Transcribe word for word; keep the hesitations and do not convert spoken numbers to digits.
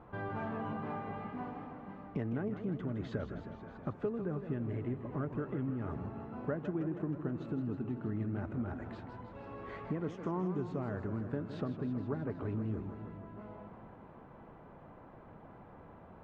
In nineteen twenty-seven, a Philadelphia native, Arthur M. Young, graduated from Princeton with a degree in mathematics. He had a strong desire to invent something radically new.